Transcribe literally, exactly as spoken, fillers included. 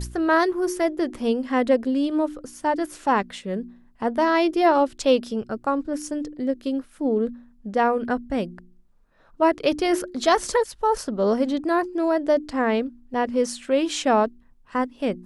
The man who said the thing had a gleam of satisfaction at the idea of taking a complacent-looking fool down a peg. But it is just as possible he did not know at that time that his stray shot had hit.